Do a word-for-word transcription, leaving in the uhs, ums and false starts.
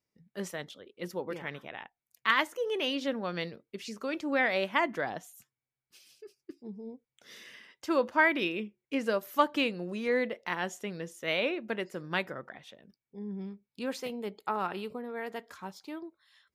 essentially, is what we're yeah. trying to get at. Asking an Asian woman if she's going to wear a headdress mm-hmm. to a party is a fucking weird ass thing to say, but it's a microaggression. Mm-hmm. You're saying that, uh, are you going to wear that costume?